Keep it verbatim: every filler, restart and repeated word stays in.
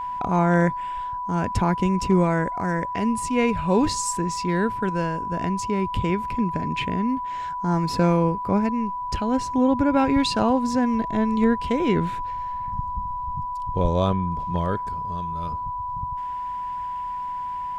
are uh, talking to our, our N C A hosts this year for the, the N C A Cave Convention. Um, so go ahead and tell us a little bit about yourselves and, and your cave. Well, I'm Mark. I'm the